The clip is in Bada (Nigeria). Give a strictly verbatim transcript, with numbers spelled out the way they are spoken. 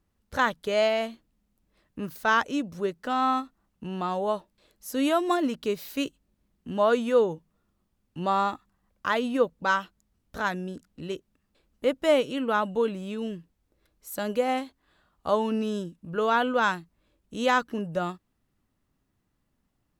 Trake nfa ibuekan mmawo suyo mo like fi mo yo mo ayokpa trami le pepe ilua boliyiwu senge ouni bloa lua iyakun dan